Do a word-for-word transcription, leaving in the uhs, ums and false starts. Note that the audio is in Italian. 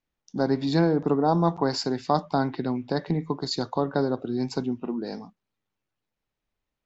La revisione del programma può essere fatta anche da un tecnico che si accorga della presenza di un problema.